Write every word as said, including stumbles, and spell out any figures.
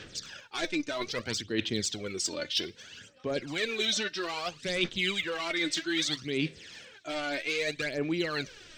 I think Donald Trump has a great chance to win this election. But win, lose, or draw, thank you. Your audience agrees with me. Uh, and uh, and we are in